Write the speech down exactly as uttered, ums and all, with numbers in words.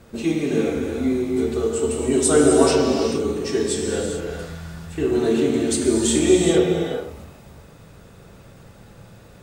Хегеля, и это, собственно, универсальная машина, которая включает в себя фирменное хегелевское усиление.